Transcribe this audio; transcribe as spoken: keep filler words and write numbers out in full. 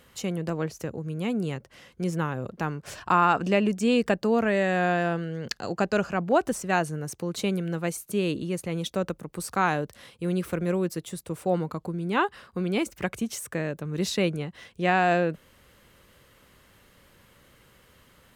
получения удовольствия у меня нет. Не знаю, там... А для людей, которые, у которых работа связана с получением новостей, и если они что-то пропускают, и у них формируется чувство фомо, как у меня, у меня есть практическое там решение. Я...